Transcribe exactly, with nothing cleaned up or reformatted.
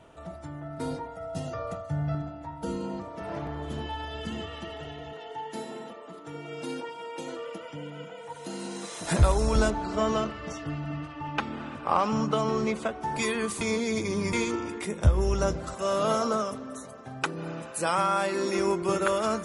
قولك غلط عم ضلني فكر فيك، قولك غلط زعلني وبرد